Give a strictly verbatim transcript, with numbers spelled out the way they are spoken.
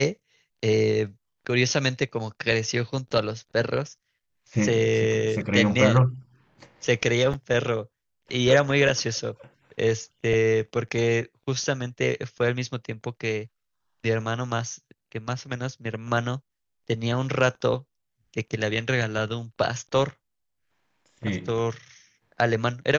eh, curiosamente como creció junto a los perros, Sí, se, cre- se se creía un tenía, perro. se creía un perro y era muy gracioso, este, porque justamente fue al mismo tiempo que mi hermano más, que más o menos mi hermano tenía un rato de que le habían regalado un pastor, Sí, pastor alemán, era